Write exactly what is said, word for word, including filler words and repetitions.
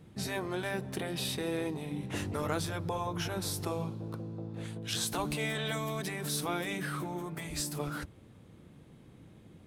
землетрясений. Но разве Бог жесток? Жестокие люди в своих убийствах.